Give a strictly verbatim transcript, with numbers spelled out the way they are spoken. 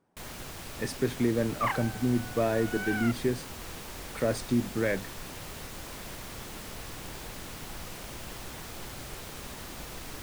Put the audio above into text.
especially when accompanied by the delicious crusty bread.